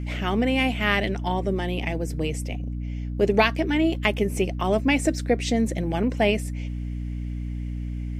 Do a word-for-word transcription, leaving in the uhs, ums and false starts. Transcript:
how many I had and all the money I was wasting. With Rocket Money, I can see all of my subscriptions in one place